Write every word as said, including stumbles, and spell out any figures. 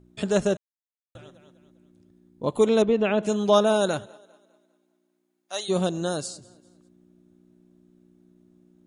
محدثة وكل بدعة ضلالة. أيها الناس،